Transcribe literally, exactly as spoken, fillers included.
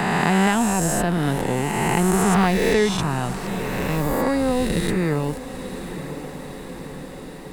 I now have a seven-month-old, and this is my third child.